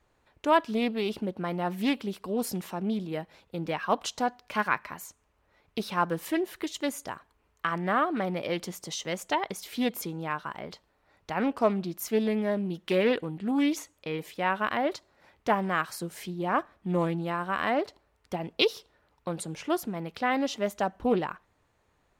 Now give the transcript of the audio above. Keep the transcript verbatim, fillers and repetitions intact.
Dort lebe ich mit meiner wirklich großen Familie in der Hauptstadt Caracas. Ich habe fünf Geschwister. Anna, meine älteste Schwester, ist vierzehn Jahre alt. Dann kommen die Zwillinge Miguel und Luis, elf Jahre alt. Danach Sophia, neun Jahre alt. Dann ich und zum Schluss meine kleine Schwester Pola.